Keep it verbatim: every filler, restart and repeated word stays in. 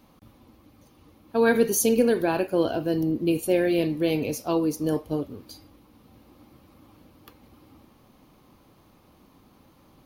However, the singular radical of a Noetherian ring is always nilpotent.